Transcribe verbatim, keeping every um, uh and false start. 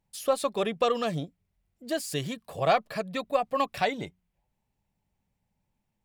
ବିଶ୍ୱାସ କରିପାରୁ ନାହିଁ ଯେ ସେହି ଖରାପ ଖାଦ୍ୟକୁ ଆପଣ ଖାଇଲେ।